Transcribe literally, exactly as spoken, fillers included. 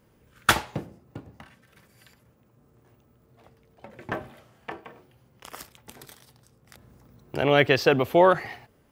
Then, like I said before,